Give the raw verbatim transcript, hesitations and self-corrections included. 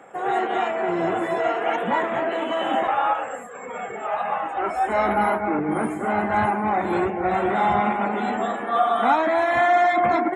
الصلاة والسلام عليك يا حبيب الله.